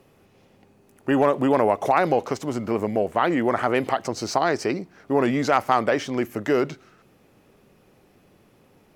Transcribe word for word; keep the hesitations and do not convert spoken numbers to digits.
We want, to, we want to acquire more customers and deliver more value. We want to have impact on society. We want to use our foundation, live for good.